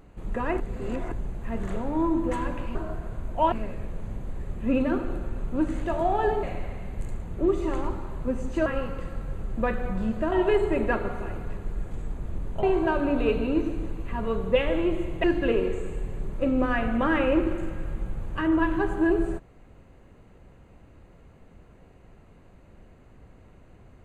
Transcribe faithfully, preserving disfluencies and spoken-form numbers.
Guy had long black hair. All hair. Reena was tall and hair. Usha was white, but Geeta always picked up a fight. All these lovely ladies have a very special place in my mind and my husband's.